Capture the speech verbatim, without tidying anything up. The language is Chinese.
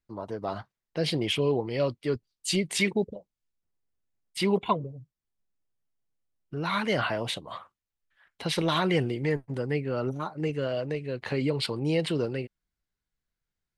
嘛，对吧？但是你说我们要就几几乎几乎胖不拉链还有什么？它是拉链里面的那个拉那个那个可以用手捏住的那个